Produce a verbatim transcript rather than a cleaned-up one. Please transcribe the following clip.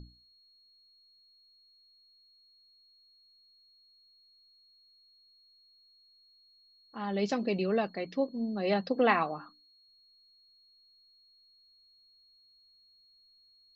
À, lấy trong cái điếu là cái thuốc ấy à, thuốc lào à?